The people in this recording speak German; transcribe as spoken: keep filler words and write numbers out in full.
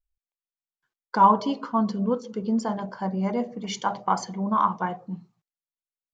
Gaudí konnte nur zu Beginn seiner Karriere für die Stadt Barcelona arbeiten.